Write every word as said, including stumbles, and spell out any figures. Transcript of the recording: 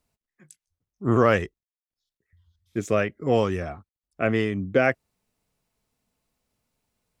Right. It's like, oh, yeah. I mean, back